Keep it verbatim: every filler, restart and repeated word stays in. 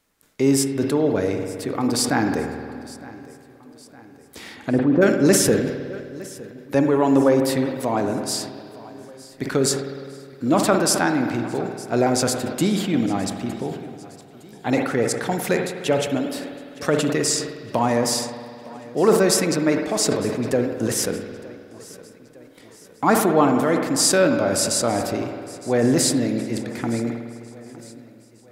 is the doorway to understanding. And if we don't listen, then we're on the way to violence, because not understanding people allows us to dehumanize people, and it creates conflict, judgment, prejudice, bias. All of those things are made possible if we don't listen. I, for one, am very concerned by a society where listening is becoming